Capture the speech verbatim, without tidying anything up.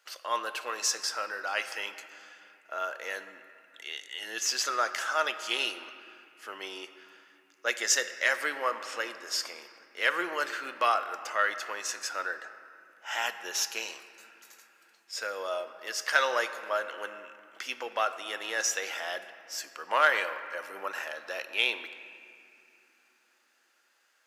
on the twenty-six hundred, I think, uh, and, and it's just an iconic game for me. Like I said, everyone played this game. Everyone who bought an Atari twenty-six hundred had this game. So uh, it's kind of like when, when people bought the N E S, they had Super Mario. Everyone had that game.